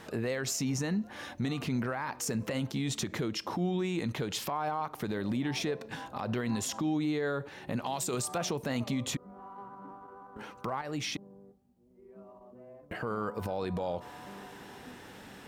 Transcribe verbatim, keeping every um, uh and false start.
their season. Many congrats and thank yous to Coach Cooley and Coach Fyock for their leadership uh, during the school year. And also a special thank you to Briley, her volleyball.